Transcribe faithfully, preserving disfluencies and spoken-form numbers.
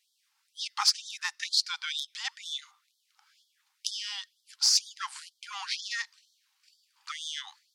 Parce qu'il y a des textes de la Bible qui, si vous plongiez dans